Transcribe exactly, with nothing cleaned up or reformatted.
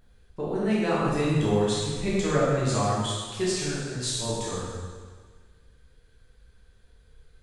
But when they got within doors, he picked her up in his arms, kissed her, and spoke to her.